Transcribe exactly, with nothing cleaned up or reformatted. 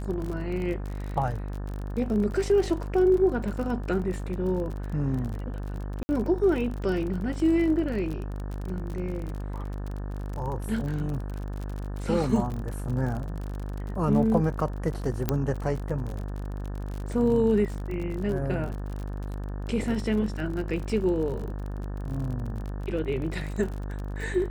この前、はい。やっぱ昔は食パンの方が高かったんですけど、うん。今ご飯一杯ななじゅうえんぐらいなんで、あ、そなんかん、そそううなんですね。あうの、ん、米買ってきて自分で炊いても、うん、そうですね。なえんかー計算しちゃいました。なんかいちごううん、キロでみたいな。